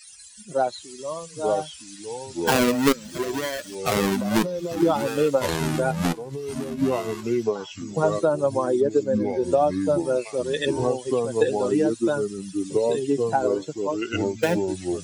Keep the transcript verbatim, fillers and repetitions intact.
رسولان و ائمه یا ائمه معصومه هستند و مؤید من الله هستند و دارای علم و حکمت الهی هستند. یک تراش خاص